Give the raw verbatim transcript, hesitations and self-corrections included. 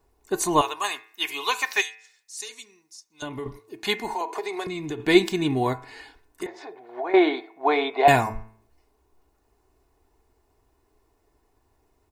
That's a lot of money. If you look at the savings number, people who are putting money in the bank anymore, it's way, way down.